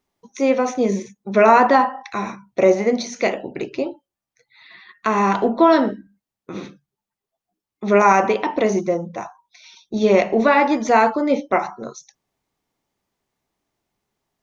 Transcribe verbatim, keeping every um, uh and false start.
je vlastně vláda a prezident České republiky a úkolem vlády a prezidenta je uvádět zákony v platnost.